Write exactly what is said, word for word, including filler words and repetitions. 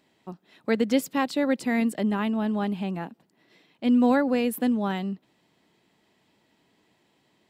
where the dispatcher returns a nine one one hang-up. In more ways than one,